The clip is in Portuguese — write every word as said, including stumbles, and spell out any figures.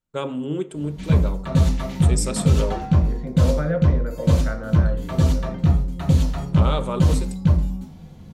Fica muito, muito legal, cara. Sensacional. Esse então vale a pena colocar na, na agenda também. Ah, vale você